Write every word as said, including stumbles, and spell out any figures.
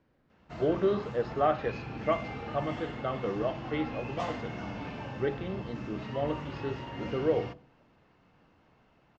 Boulders as large as trucks plummeted down the rock face of the mountain, breaking into smaller pieces with the roll.